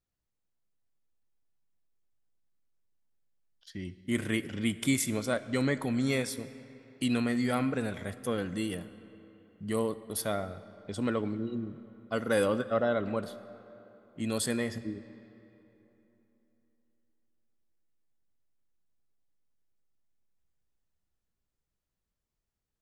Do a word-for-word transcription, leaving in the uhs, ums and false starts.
Sí, y ri- riquísimo. O sea, yo me comí eso y no me dio hambre en el resto del día. Yo, o sea, eso me lo comí alrededor de la hora del almuerzo y no cené ese día.